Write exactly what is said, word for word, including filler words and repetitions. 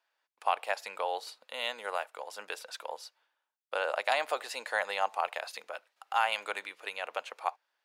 podcasting goals and your life goals and business goals. But like I am focusing currently on podcasting, but I am going to be putting out a bunch of po-